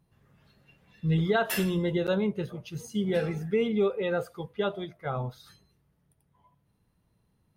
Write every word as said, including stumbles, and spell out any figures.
Negli attimi immediatamente successivi al risveglio era scoppiato il caos.